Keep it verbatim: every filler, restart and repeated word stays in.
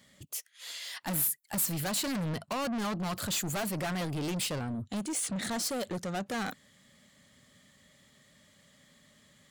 אז הסביבה שלנו מאוד מאוד מאוד חשובה, וגם ההרגלים שלנו. הייתי שמחה שלטובת ה...